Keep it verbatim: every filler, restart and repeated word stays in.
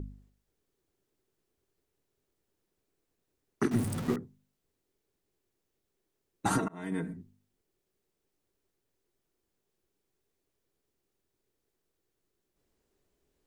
Aynen.